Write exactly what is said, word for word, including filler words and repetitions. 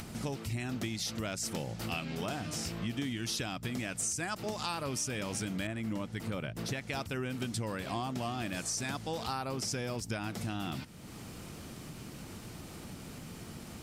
can be stressful unless you do your shopping at Sample Auto Sales in Manning, North Dakota. Check out their inventory online at sample auto sales dot com.